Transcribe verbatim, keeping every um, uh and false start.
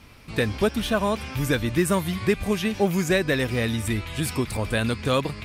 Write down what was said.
Poitou-Charentes, vous avez des envies, des projets, on vous aide à les réaliser. Jusqu'au trente et un octobre,